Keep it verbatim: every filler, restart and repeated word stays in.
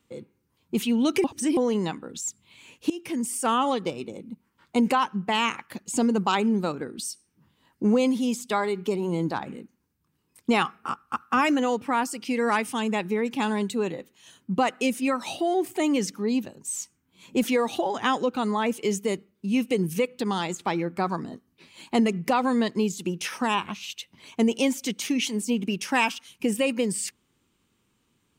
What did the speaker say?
If you look at the polling numbers, he consolidated and got back some of the Biden voters when he started getting indicted. Now, I'm an old prosecutor. I find that very counterintuitive. But if your whole thing is grievance, if your whole outlook on life is that you've been victimized by your government and the government needs to be trashed and the institutions need to be trashed because they've been